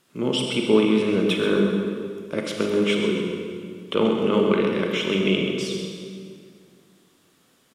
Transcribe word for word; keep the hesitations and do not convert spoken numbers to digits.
Most people using the term exponentially don't know what it actually means.